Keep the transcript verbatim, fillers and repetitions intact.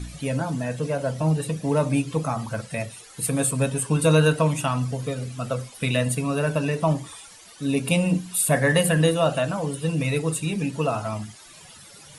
किया ना, मैं तो क्या करता हूँ जैसे पूरा वीक तो काम करते हैं, जैसे मैं सुबह तो स्कूल चला जाता हूँ, शाम को फिर मतलब फ्रीलांसिंग वगैरह कर लेता हूँ, लेकिन सैटरडे संडे जो आता है ना उस दिन मेरे को चाहिए बिल्कुल आराम।